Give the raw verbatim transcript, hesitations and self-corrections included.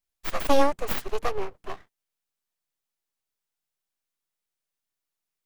させようとするだなんて。